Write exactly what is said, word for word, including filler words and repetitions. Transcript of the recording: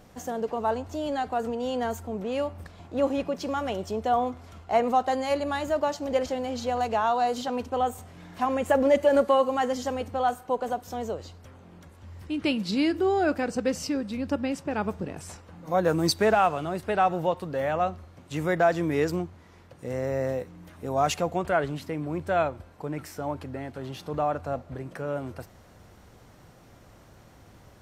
conversando com a Valentina, com as meninas, com o Bill e o Rico ultimamente. Então, é, meu voto é nele, mas eu gosto muito dele, tem uma energia legal, é justamente pelas... Realmente sabonetando um pouco, mas é justamente pelas poucas opções hoje. Entendido. Eu quero saber se o Dinho também esperava por essa. Olha, não esperava, não esperava o voto dela, de verdade mesmo. É, eu acho que é o contrário, a gente tem muita conexão aqui dentro, a gente toda hora tá brincando, tá